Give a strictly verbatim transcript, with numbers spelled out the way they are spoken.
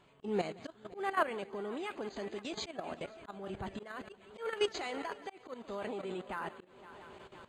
In mezzo una laurea in economia con centodieci lode, amori patinati e una vicenda dai contorni delicati.